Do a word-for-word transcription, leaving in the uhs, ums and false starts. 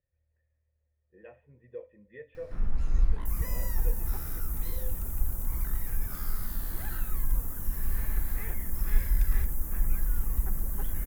Lassen Sie doch den Wirtschafts- und Sozialstatistik.